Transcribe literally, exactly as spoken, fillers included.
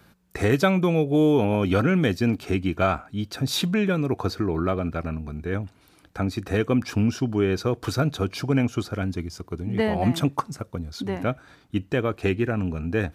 대장동하고 어, 연을 맺은 계기가 이천십일 년으로 거슬러 올라간다는 건데요. 당시 대검 중수부에서 부산저축은행 수사를 한 적이 있었거든요. 이거 엄청 큰 사건이었습니다. 네. 이때가 계기라는 건데